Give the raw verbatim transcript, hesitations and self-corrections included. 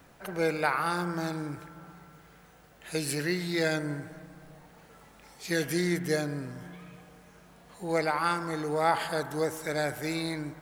قبل عاما هجريا جديدا هو العام الواحد والثلاثين